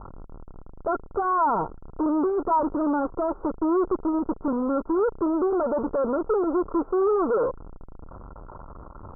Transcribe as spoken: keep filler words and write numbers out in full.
पक्का तुम भी कार्यक्रम आस्था सटीक चीज चुनने की तुम भी मदद करने की मुझे खुशी होगी।